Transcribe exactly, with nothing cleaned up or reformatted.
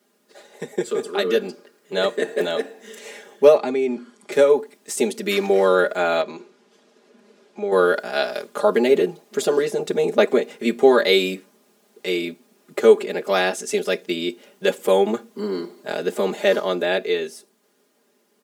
So it's ruined. I didn't. No, no. Well, I mean, Coke seems to be more um, more uh, carbonated for some reason to me. Like when, if you pour a a Coke in a glass, it seems like the the foam, mm. uh, the foam head on that is